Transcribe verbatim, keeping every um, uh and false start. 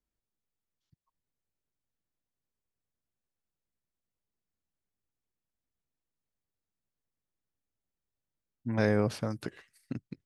ايوه فهمتك.